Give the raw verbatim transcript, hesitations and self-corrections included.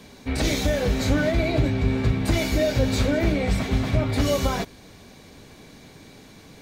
Deep in a dream, deep in the trees, come to a mind.